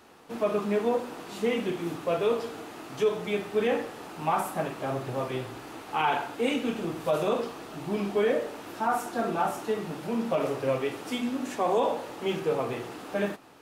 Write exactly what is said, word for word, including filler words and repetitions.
উৎপাদক নেব, সেই দুটি উৎপাদক যোগ বিয়োগ করে মাঝখানেরটা হতে হবে, আর এই দুটি উৎপাদক গুণ করে ফার্স্ট আর লাস্টের গুণফল হতে হবে, চিহ্ন সহ মিলতে হবে। তাহলে